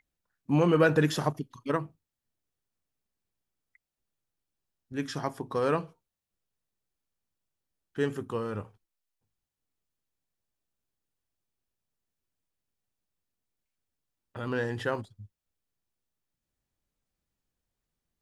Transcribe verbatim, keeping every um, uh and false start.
المهم بقى، انت ليك صحاب في القاهره؟ ليك صحاب في القاهره؟ فين في القاهره؟ انا من عين شمس.